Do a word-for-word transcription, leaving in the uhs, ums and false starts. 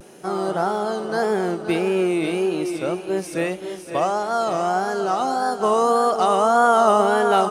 नबी सबसे पाला वो आला